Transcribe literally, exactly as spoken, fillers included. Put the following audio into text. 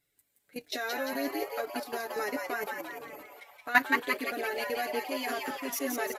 फिर चार हो गए थे। अब इस बार हमारे पाँच मिनट पाँच मिनट के बनाने के बाद देखिए यहाँ पर फिर से हमारे